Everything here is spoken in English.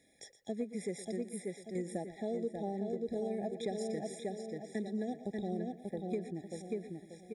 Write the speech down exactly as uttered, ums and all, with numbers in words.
of existence is upheld upon the pillar of justice and not upon forgiveness.